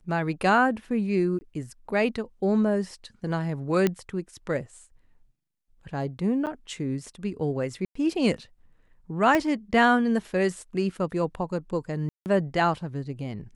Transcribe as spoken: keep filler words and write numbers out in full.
My regard for you is greater almost than I have words to express, but I do not choose to be always repeating it. Write it down in the first leaf of your pocket-book and never doubt of it again.